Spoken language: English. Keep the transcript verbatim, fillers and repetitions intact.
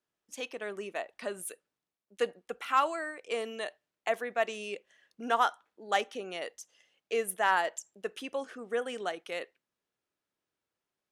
take it or leave it, because the the power in everybody not liking it is that the people who really like it